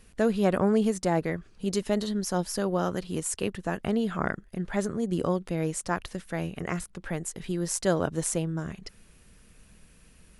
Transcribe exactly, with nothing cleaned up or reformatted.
Though he had only his dagger, he defended himself so well that he escaped without any harm, and presently the old fairy stopped the fray and asked the prince if he was still of the same mind.